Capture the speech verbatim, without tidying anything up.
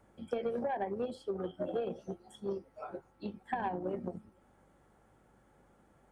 itera indwara nyinshi mu gihe ititaweho